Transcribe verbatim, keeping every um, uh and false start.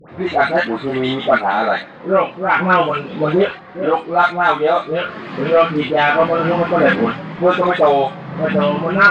วิธีการใช้ปุ๋ยเคมีมีปัญหาอะไรโรครากเน่ามันมันเยอะโรครากเน่าเยอะเนี่ยเราฉีดยาก็มันมันก็ได้ผลเพื่อจะไม่โตไม่โตมันเน่า